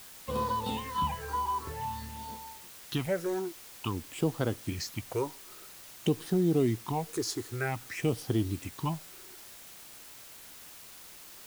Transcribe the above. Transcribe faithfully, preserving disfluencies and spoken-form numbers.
Και βέβαια το πιο χαρακτηριστικό, το πιο ηρωικό και συχνά πιο θρηνητικό,